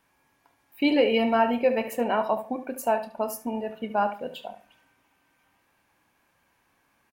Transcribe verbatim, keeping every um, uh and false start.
Viele Ehemalige wechseln auch auf gut bezahlte Posten in der Privatwirtschaft.